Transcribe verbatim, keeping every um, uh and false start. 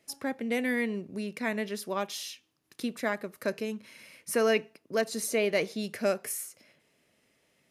prepping dinner and we kind of just watch, keep track of cooking. So like, let's just say that he cooks